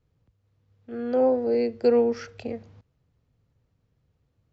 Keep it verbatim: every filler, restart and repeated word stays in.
новые игрушки